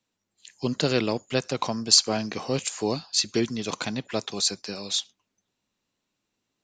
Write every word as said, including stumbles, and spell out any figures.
Untere Laubblätter kommen bisweilen gehäuft vor, sie bilden jedoch keine Blattrosette aus.